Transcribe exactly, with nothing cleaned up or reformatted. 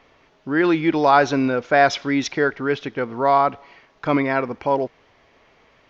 Really utilizing the fast freeze characteristic of the rod coming out of the puddle.